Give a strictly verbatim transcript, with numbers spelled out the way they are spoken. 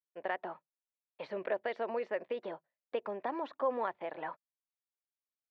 Trato. Es un proceso muy sencillo. Te contamos cómo hacerlo.